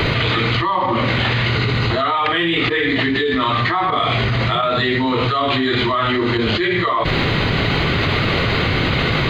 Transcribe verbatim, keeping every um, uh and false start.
the problem. There are many things we did not cover. Uh, the most obvious one you can think of